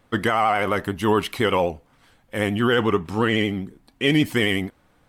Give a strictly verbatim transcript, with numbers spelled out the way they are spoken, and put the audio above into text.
a guy like a George Kittle, and you're able to bring anything